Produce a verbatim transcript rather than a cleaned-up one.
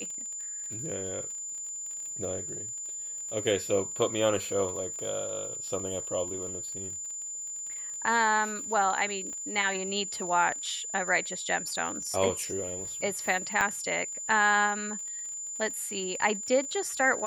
Yeah, no, I agree. Okay, so put me on a show, like uh, something I probably wouldn't have seen. Um, well, I mean, now you need to watch uh, Righteous Gemstones. Oh, it's, true. I almost... It's fantastic. Um, let's see. I did just start